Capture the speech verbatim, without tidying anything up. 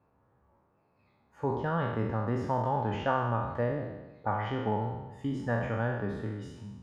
Phocin était un descendant de Charles Martel par Jérôme, fils naturel de celui-ci.